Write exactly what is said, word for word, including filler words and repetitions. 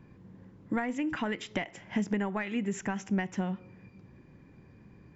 Rising college debt has been a widely discussed matter.